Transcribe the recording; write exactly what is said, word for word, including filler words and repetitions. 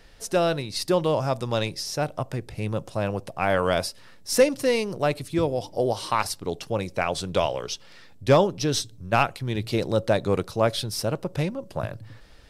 it's done and you still don't have the money, set up a payment plan with the I R S. Same thing like if you owe a hospital twenty thousand dollars. Don't just not communicate and let that go to collections. Set up a payment plan.